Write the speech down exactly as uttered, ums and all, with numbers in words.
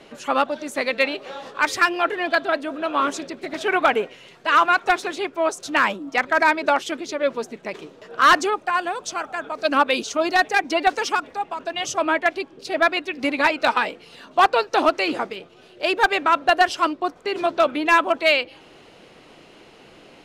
সভাপতি, সেক্রেটারি আর সাংগঠনিক অথবা যুগ্ম মহাসচিব থেকে শুরু করে। তা আমার তো আসলে সেই পোস্ট নাই, যার কারণে আমি দর্শক হিসেবে উপস্থিত থাকি। আজ হোক কাল হোক সরকার পতন হবেই। স্বৈরাচার যে যত শক্ত, পতনের সময়টা ঠিক সেভাবে দীর্ঘায়িত হয়, পতন তো হতেই হবে। এইভাবে বাপদাদার সম্পত্তির মতো বিনা ভোটে